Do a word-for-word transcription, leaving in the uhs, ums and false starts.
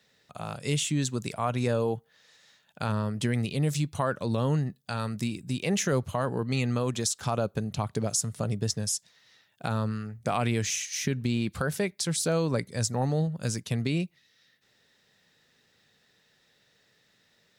uh, issues with the audio um, during the interview part alone. Um, the the intro part where me and Mo just caught up and talked about some funny business. Um, the audio sh- should be perfect or so, like as normal as it can be.